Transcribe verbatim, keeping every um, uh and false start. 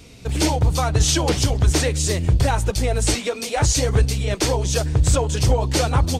The pure provide assured jurisdiction. Past the panacea, me, I share in the ambrosia. Soldier draw a gun, I pull